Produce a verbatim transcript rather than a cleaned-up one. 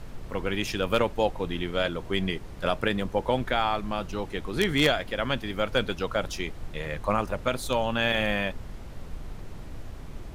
progredisci davvero poco di livello, quindi te la prendi un po' con calma, giochi e così via. È chiaramente divertente giocarci eh, con altre persone,